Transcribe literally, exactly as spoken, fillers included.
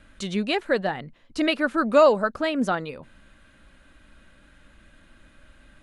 did you give her then, to make her forgo her claims on you?